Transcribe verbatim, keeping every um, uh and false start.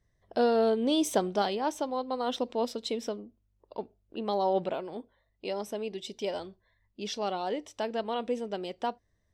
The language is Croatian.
E, nisam, da. Ja sam odmah našla posao čim sam imala obranu. I onda sam idući tjedan išla radit. Tako da moram priznati da mi je ta